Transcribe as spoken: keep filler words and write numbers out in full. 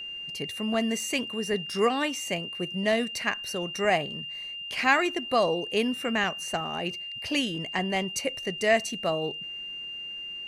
From when the sink was a dry sink with no taps or drain. Carry the bowl in from outside, clean, and then tip the dirty bowl.